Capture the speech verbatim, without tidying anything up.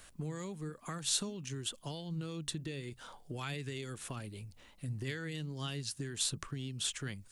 Moreover, our soldiers all know today why they are fighting, and therein lies their supreme strength.